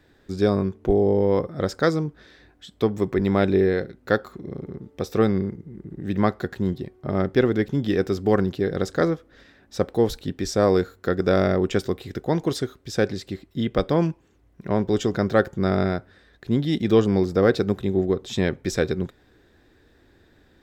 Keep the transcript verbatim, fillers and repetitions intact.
сделан по рассказам, чтобы вы понимали, как построен «Ведьмак» как книги. Первые две книги — это сборники рассказов. Сапковский писал их, когда участвовал в каких-то конкурсах писательских, и потом он получил контракт на книги и должен был издавать одну книгу в год, точнее, писать одну книгу.